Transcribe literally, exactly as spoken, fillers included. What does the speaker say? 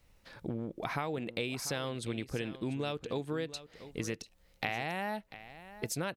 How an A sounds when you put an umlaut over it. Is it a? It's not